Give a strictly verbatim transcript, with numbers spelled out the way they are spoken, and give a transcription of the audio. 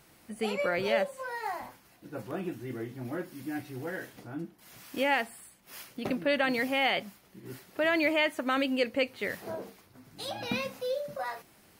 Zebra, yes. It's a blanket zebra. You can wear it. You can actually wear it, son. Yes. You can put it on your head. Put it on your head so Mommy can get a picture.